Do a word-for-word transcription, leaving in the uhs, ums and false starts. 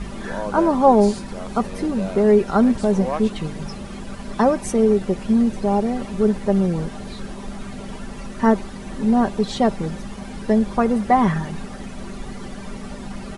On the whole, of two very unpleasant creatures, I would say that the king's daughter would have been the worst, had not the shepherds been quite as bad.